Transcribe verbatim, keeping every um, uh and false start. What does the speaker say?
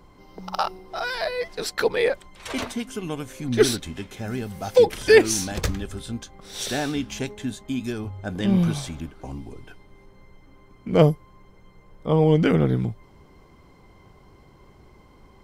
I, just come here. It takes a lot of humility just to carry a bucket so this. magnificent. Stanley checked his ego and then proceeded onward. No. I don't want to do it anymore.